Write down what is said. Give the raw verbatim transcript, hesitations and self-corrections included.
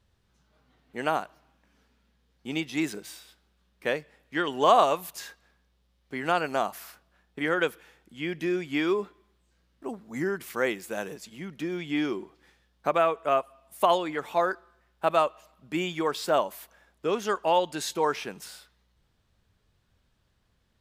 You're not. You need Jesus, okay? You're loved, but you're not enough. Have you heard of you do you? What a weird phrase that is. You do you. How about uh, follow your heart? How about be yourself? Those are all distortions.